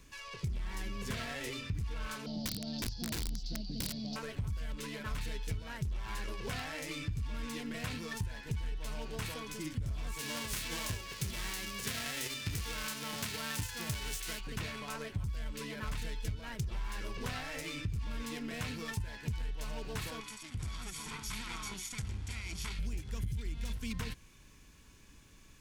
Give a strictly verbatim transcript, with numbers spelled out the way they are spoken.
One day, I like my family and I'll take your life right away. Money and manhood, stacking paper, hobo soldiers, keep the hustle on slow. One day, fly long, wide, strong, respect the game. I like my family and I'll take your life right away. Money and manhood, stacking paper, hobo soldiers. We go free, go feeble.